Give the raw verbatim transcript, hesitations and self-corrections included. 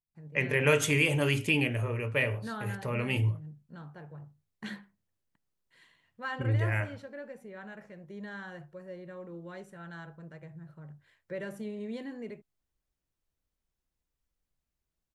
Entre el Entiendo. ocho y diez no distinguen los europeos, No, es no, todo lo no mismo. distinguen. No, tal cual. Bueno, en realidad sí, Mirá, yo creo que si van a Argentina después de ir a Uruguay se van a dar cuenta que es mejor. Pero si vienen